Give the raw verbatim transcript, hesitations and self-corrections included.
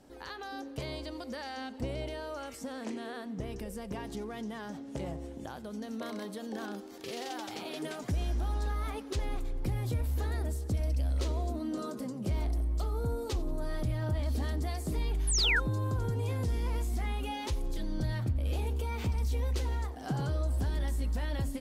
게임보다 필요 없어 난 Because I got you right now yeah. 나도 내 맘을 줬나 yeah. Ain't no people like me Cause you're fun as 즐거운 모든 게 ooh, 화려해 fantastic ooh, 네 안에 살게 해주나 있게 해주다 oh, fantastic fantastic